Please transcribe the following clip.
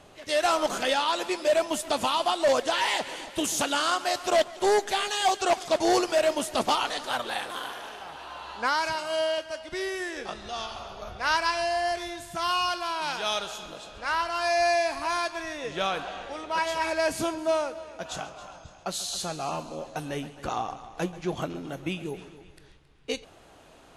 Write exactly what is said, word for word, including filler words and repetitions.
तेरा ख्याल भी मेरे मुस्तफा वाल हो जाए, तू सलाम इधरों तू कहना है, उधरों कबूल मेरे मुस्तफा ने कर लेना। नाराए तकबीर, अल्लाह, नाराए रिसालत या रसूल अल्लाह, नाराए हैदरी या उलमाए अहले सुन्नत। अच्छा, अस्सलामु अलैका अय्युहन नबिय्यु। एक